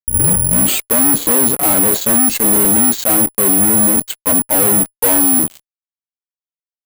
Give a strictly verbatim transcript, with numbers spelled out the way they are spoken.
Stem cells are essentially recycled units from old bones.